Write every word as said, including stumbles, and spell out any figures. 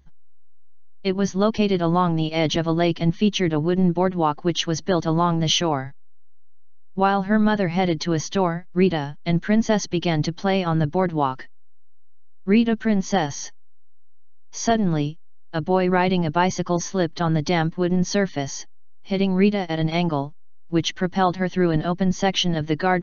It was located along the edge of a lake and featured a wooden boardwalk which was built along the shore. While her mother headed to a store, Rita and Princess began to play on the boardwalk. Rita Princess. Suddenly, a boy riding a bicycle slipped on the damp wooden surface, hitting Rita at an angle, which propelled her through an open section of the guard